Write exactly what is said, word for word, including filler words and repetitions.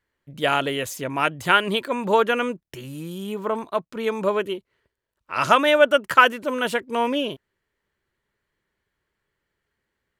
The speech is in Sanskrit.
विद्यालयस्य माध्याह्निकं भोजनं तीव्रम् अप्रियं भवति, अहमेव तत् खादितुं न शक्नोमि।